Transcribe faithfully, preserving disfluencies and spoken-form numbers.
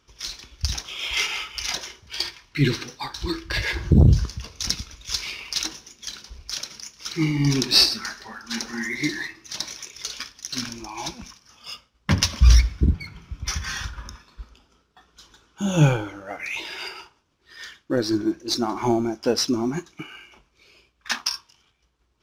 Beautiful artwork. And this is our apartment right here. Alrighty. Resident is not home at this moment.